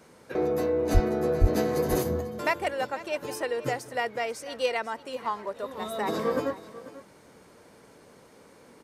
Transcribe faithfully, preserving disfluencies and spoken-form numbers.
Bekerülök a képviselőtestületbe, és ígérem, a ti hangotok leszek.